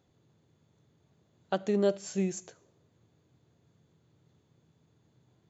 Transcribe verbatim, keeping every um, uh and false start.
а ты нацист